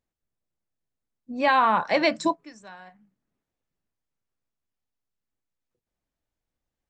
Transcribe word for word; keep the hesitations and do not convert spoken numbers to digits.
Ya evet çok güzel.